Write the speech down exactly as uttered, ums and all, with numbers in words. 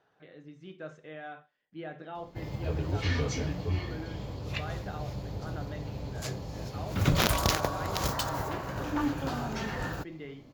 Sie sieht, dass er, wie er drauf ist, wie er mit seinem und so weiter, auch mit anderen Menschen äh, auch. Ich finde